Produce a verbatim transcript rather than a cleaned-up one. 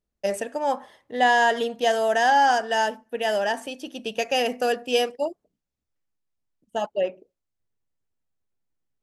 Debe ser como la limpiadora, la aspiradora así chiquitica que ves todo el tiempo. O sea, puede